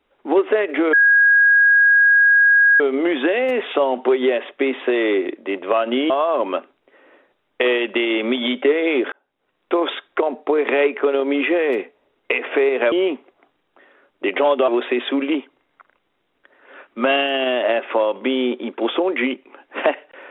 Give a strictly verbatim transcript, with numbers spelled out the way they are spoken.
Você musée s'employait à spécer des douaniers, armes et des militaires, tout ce qu'on pourrait économiser et faire des gens dans ses souliers. Mais un Fabi, il pour son Jeep.